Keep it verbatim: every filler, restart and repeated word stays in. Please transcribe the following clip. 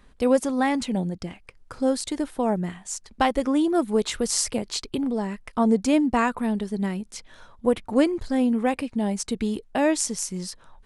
There was a lantern on the deck, close to the foremast, by the gleam of which was sketched in black, on the dim background of the night, what Gwynplaine recognized to be Ursus's